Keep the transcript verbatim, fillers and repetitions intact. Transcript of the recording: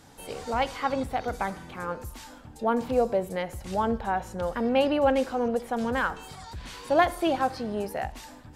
Like having separate bank accounts, one for your business, one personal, and maybe one in common with someone else. So let's see how to use it.